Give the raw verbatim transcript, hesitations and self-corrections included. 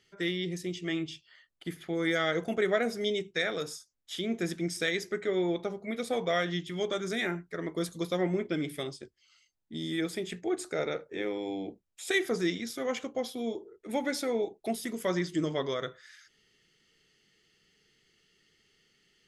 Tem recentemente, que foi a. Eu comprei várias mini telas, tintas e pincéis, porque eu tava com muita saudade de voltar a desenhar, que era uma coisa que eu gostava muito da minha infância. E eu senti, putz, cara, eu sei fazer isso, eu acho que eu posso. Eu vou ver se eu consigo fazer isso de novo agora.